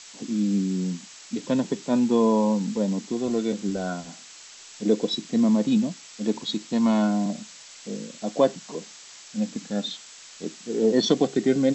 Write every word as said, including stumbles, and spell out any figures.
y, y están afectando, bueno, todo lo que es la, el ecosistema marino, el ecosistema eh, acuático, en este caso. Eh, eso posteriormente